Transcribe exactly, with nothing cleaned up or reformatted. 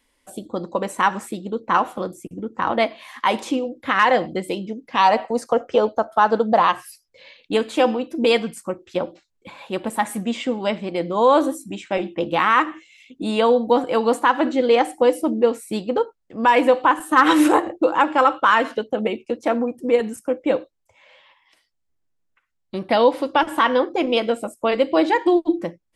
assim, quando começava o signo tal, falando signo tal, né? Aí tinha um cara, um desenho de um cara com um escorpião tatuado no braço. E eu tinha muito medo de escorpião. E eu pensava, esse bicho é venenoso, esse bicho vai me pegar. E eu, eu gostava de ler as coisas sobre meu signo, mas eu passava aquela página também, porque eu tinha muito medo do escorpião. Então eu fui passar a não ter medo dessas coisas depois de adulta.